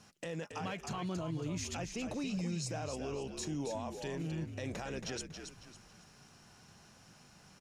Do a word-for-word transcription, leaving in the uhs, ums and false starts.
And Mike I, Tomlin I, unleashed. I think we use that a little too often and kind of just